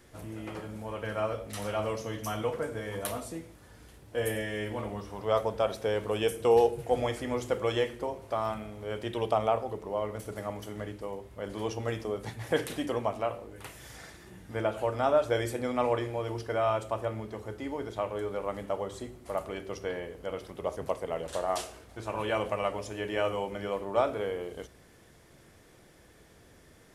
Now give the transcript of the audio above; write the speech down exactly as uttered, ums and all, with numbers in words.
Y el moderador, moderador soy Ismael López de Avansic. Eh, bueno, pues os voy a contar este proyecto, cómo hicimos este proyecto tan, de título tan largo, que probablemente tengamos el mérito, el dudoso mérito de tener el título más largo de, de las jornadas, de diseño de un algoritmo de búsqueda espacial multiobjetivo y desarrollo de herramienta WebSeek para proyectos de, de reestructuración parcelaria, para, desarrollado para la Consellería do Medio Rural de